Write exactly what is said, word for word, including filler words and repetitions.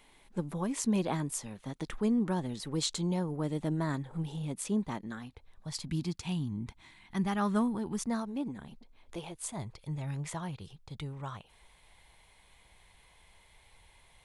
The voice made answer that the twin brothers wished to know whether the man whom he had seen that night was to be detained, and that although it was now midnight, they had sent in their anxiety to do right.